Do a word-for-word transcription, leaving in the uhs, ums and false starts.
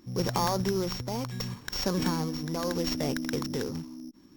With all due respect, sometimes no respect is due.